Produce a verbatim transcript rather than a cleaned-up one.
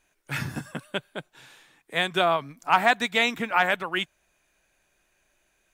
and um, I had to gain, I had to reach